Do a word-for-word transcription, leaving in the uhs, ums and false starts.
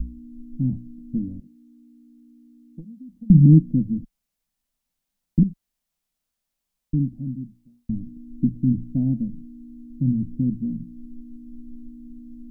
Oh, Lord. What are we to make of this? Intended bond between father and their children.